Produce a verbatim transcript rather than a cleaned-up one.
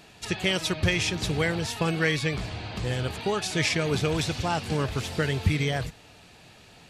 The Cancer Patients Awareness Fundraising. And, of course, this show is always a platform for spreading pediatric